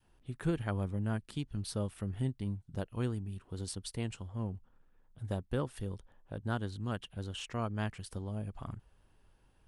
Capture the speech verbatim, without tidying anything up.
He could, however, not keep himself from hinting that Oileymead was a substantial home, and that Belfield had not as much as a straw mattress to lie upon.